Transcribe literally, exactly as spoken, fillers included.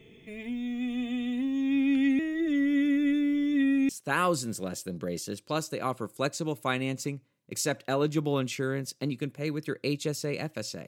Thousands less than braces. Plus, they offer flexible financing, accept eligible insurance, and you can pay with your H S A F S A.